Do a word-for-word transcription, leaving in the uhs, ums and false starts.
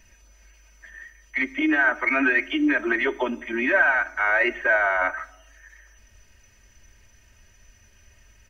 Cristina Fernández de Kirchner le dio continuidad a esa